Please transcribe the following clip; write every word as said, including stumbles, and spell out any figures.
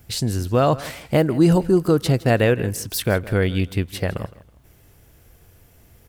as well, and we hope you'll go check that out and subscribe to our YouTube channel.